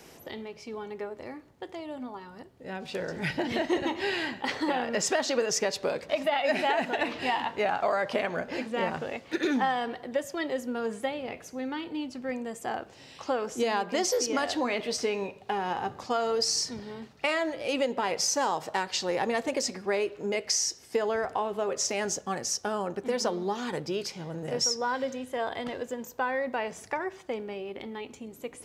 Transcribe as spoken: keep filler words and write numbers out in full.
and makes you want to go there, but they don't allow it. Yeah, I'm sure. yeah, um, especially with a sketchbook. Exactly, exactly, yeah. Yeah, or a camera. Exactly. Yeah. um, this one is mosaics. We might need to bring this up close. Yeah, so this is much it. more interesting uh, up close, mm-hmm. and even by itself, actually. I mean, I think it's a great mix filler, although it stands on its own, but there's mm-hmm. a lot of detail in this. There's a lot of detail, and it was inspired by a scarf they made in nineteen sixty.